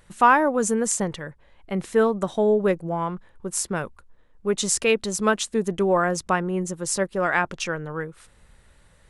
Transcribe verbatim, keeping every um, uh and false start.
Fire was in the center, and filled the whole wigwam with smoke, which escaped as much through the door as by means of a circular aperture in the roof.